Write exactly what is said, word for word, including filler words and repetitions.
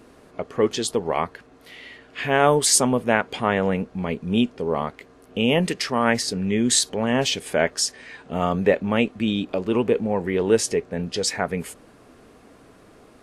approaches the rock, how some of that piling might meet the rock, and to try some new splash effects um, that might be a little bit more realistic than just having